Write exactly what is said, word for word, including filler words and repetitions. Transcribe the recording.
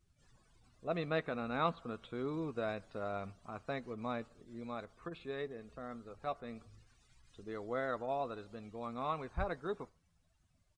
let me make an announcement or two that uh, I think we might, you might appreciate in terms of helping to be aware of all that has been going on. We've had a group of